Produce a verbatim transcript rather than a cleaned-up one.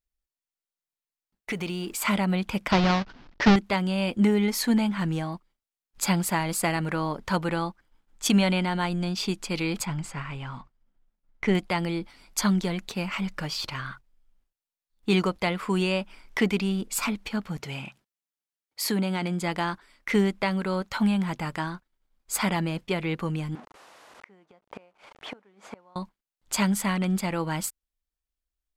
그들이 사람을 택하여 그 땅에 늘 순행하며 장사할 사람으로 더불어 지면에 남아있는 시체를 장사하여 그 땅을 정결케 할 것이라. 일곱 달 후에 그들이 살펴보되 순행하는 자가 그 땅으로 통행하다가 사람의 뼈를 보면 그 곁에 표를 세워 장사하는 자로 왔으니